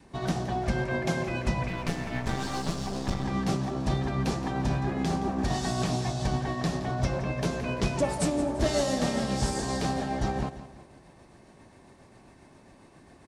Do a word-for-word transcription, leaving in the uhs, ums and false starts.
Doch